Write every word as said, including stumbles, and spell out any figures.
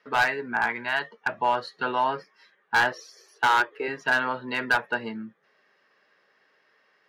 by the magnate Apostolos Arsakis and was named after him.